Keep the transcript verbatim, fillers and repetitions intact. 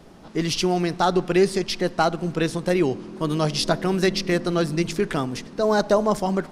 eles tinham aumentado o preço e etiquetado com o preço anterior. Quando nós destacamos a etiqueta, nós identificamos. Então é até uma forma de